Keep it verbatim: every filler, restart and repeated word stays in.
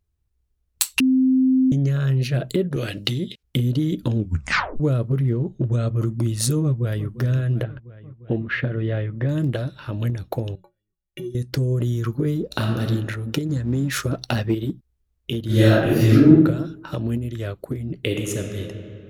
Enyanja Edward eri omu bucuku bwa buryo bwa burigwizooba bwa Uganda omu sharo ya Uganda hamwe na Congo. Eyetoreirwe amarindiro g'enyamaishwa abiri erya Virunga hamwe n'erya Queen Elizabeth.